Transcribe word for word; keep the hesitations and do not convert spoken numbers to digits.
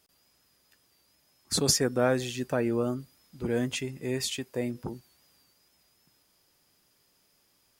Sociedade de Taiwan durante este tempo